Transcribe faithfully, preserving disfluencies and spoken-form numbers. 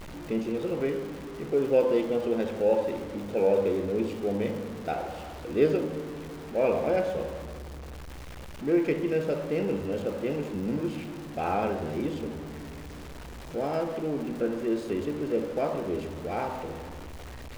Tente resolver, depois volta aí com a sua resposta e, e coloca aí nos comentários, beleza? Bora lá, olha só. Primeiro que aqui nós só temos, nós só temos números pares, não é isso? quatro para dezesseis, se eu fizer quatro vezes quatro,